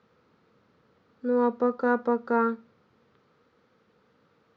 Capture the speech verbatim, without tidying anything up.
ну а пока пока